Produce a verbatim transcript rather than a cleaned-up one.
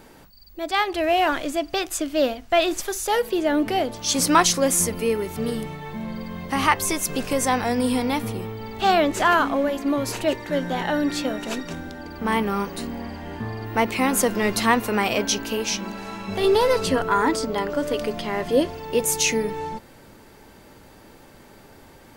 Madame de Rayon is a bit severe, but it's for Sophie's own good. She's much less severe with me. Perhaps it's because I'm only her nephew. Parents are always more strict with their own children. Mine aren't. My parents have no time for my education. They know that your aunt and uncle take good care of you. It's true.